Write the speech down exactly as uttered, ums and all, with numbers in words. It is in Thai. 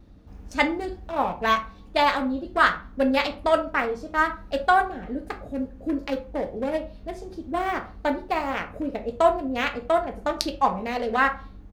ฉันนึกออกละแกเอานี้ดีกว่าวันนี้ไอ้ต้นไปใช่ปะไอ้ต้นอ่ะรู้จักคนคุณไอโกะเว้ยแล้วฉันคิดว่าตอนที่แกคุยกับไอ้ต้นวันนี้ไอ้ต้นอาจจะต้องคิดออกแน่ๆเลยว่า